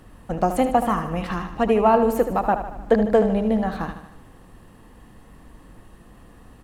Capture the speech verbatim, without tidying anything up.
ผลต่อเส้นประสาทไหมคะพอดีว่ารู้สึกว่าแบบตึงๆนิดนึงอะค่ะ